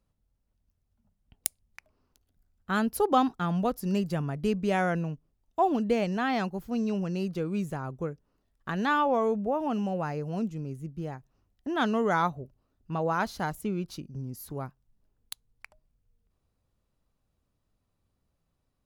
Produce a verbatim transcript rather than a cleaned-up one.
Antobam ambɔto n'agya ma da biara no, ohu dɛ n'ayankofo nye hɔn agya ridzi agor, anaa wɔreboa hɔn ma wɔayɛ hɔn dwumadzi bi a, na no werɛ aho ma wɔahyɛ ase rekyi nyisoa.